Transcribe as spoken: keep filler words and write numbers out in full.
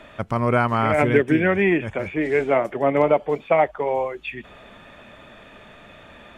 a Panorama grande opinionista, sì, esatto, quando vado a Ponsacco ci